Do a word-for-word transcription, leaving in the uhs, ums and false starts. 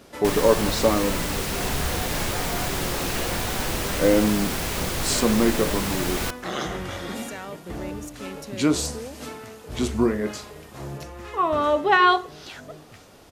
for the Arkham Asylum. And some makeup removal. Just, just bring it. Oh, well,